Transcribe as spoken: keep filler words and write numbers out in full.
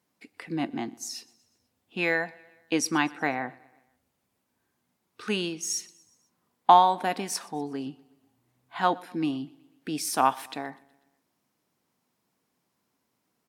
commitments. Here is my prayer. Please, all that is holy, help me be softer.